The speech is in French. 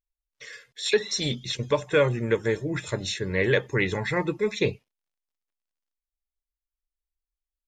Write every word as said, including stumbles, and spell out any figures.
Ceux-ci sont porteurs d'une livrée rouge traditionnelle pour les engins de pompiers.